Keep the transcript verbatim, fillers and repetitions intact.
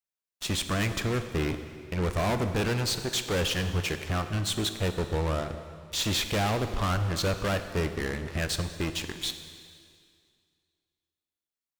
She sprang to her feet, and with all the bitterness of expression which her countenance was capable of, she scowled upon his upright figure and handsome features.